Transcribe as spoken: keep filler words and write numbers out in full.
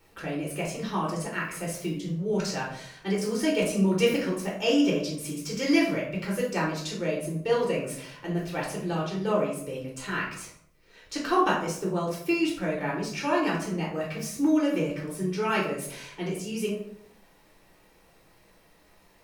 Ukraine, it's getting harder to access food and water, and it's also getting more difficult for aid agencies to deliver it because of damage to roads and buildings and the threat of larger lorries being attacked. To combat this, the World Food Programme is trying out a network of smaller vehicles and drivers, and it's using